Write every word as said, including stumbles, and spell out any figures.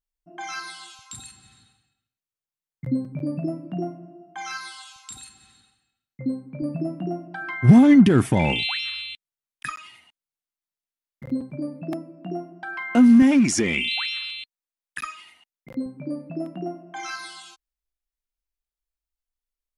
Wonderful! Amazing!